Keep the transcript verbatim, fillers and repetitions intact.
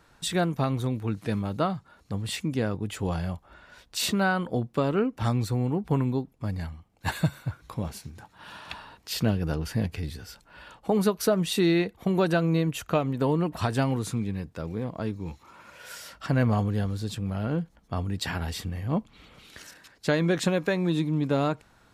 시간 방송 볼 때마다 너무 신기하고 좋아요. 친한 오빠를 방송으로 보는 것 마냥. 고맙습니다. 친하다고 생각해 주셔서. 홍석삼 씨, 홍 과장님 축하합니다. 오늘 과장으로 승진했다고요? 아이고, 한 해 마무리하면서 정말 마무리 잘 하시네요. 자, 인백션의 백뮤직입니다.